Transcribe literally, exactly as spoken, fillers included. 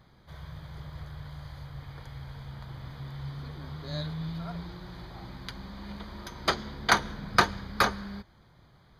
Bad.